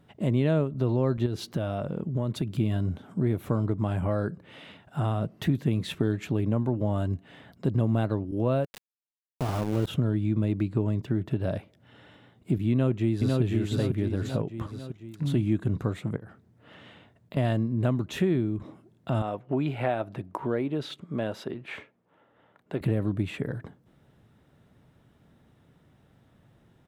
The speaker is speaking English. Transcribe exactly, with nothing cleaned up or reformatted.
And, you know, the Lord just uh, once again reaffirmed in my heart uh, two things spiritually. Number one, that no matter what uh, listener you may be going through today, if you know Jesus you know, is your Jesus, Savior, Jesus, there's hope. Jesus, Jesus. So you can persevere. And number two, uh, we have the greatest message that could ever be shared.